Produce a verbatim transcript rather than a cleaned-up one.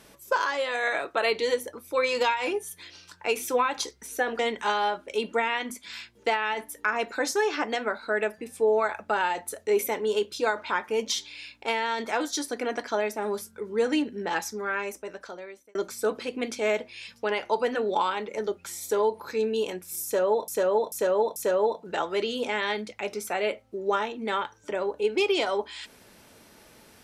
fire, but I do this for you guys. I swatch some kind of a brand that I personally had never heard of before, but they sent me a P R package and I was just looking at the colors and I was really mesmerized by the colors. They look so pigmented. When I opened the wand, it looks so creamy and so so so so velvety, and I decided why not throw a video.